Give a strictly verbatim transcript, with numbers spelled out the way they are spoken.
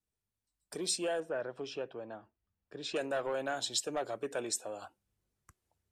Krisia ez da errefuxiatuena, krisian dagoena sistema kapitalista da.